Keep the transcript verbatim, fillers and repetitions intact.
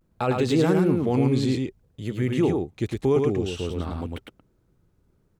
الجزیراہن ووٚن زِ یہِ ویڈیو کِتھ پٲٹھۍ اوس سوزنہٕ آمُت۔